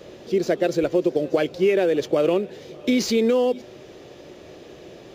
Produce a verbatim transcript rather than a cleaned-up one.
ir sacarse la foto con cualquiera del escuadrón, y si no,